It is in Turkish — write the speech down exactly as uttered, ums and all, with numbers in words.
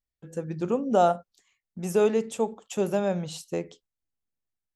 tabii durum da biz öyle çok çözememiştik.